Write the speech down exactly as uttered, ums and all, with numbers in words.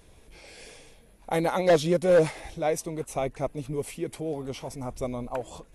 eine engagierte Leistung gezeigt hat, nicht nur vier Tore geschossen hat, sondern auch